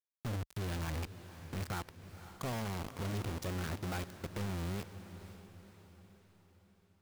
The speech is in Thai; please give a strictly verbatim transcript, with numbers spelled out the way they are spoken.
คืออะไรนะครับก็วันนี้ผมจะมาอธิบายเกี่ยวกับเรื่องนี้